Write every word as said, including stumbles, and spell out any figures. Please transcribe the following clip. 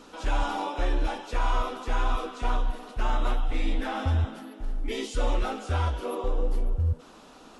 Ciao bella, ciao, ciao, ciao, stamattina mi sono alzato